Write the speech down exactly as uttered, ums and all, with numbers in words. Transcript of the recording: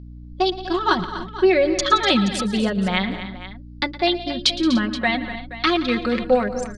Thank God, we're in time, said the young man. And thank you too, my friend, and your good horse.